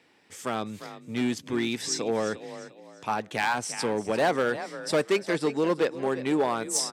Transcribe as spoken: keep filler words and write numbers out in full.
from news briefs or podcasts or whatever. So I think there's a little bit more nuance